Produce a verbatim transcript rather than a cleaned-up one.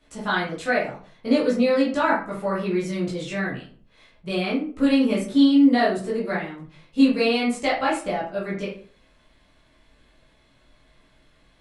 to find the trail, and it was nearly dark before he resumed his journey. Then, putting his keen nose to the ground, he ran step by step over Dick.